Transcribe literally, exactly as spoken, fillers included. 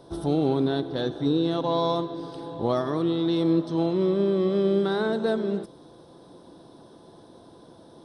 تخفون كثيرا وعلمتم ما لم